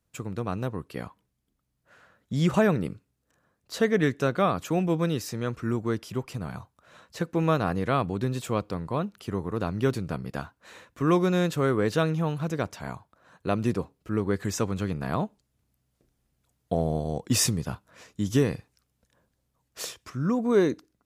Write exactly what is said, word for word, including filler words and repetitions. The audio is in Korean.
조금 더 만나볼게요. 이화영님, 책을 읽다가 좋은 부분이 있으면 블로그에 기록해놔요. 책뿐만 아니라 뭐든지 좋았던 건 기록으로 남겨둔답니다. 블로그는 저의 외장형 하드 같아요. 람디도 블로그에 글 써본 적 있나요? 어, 있습니다. 이게 블로그에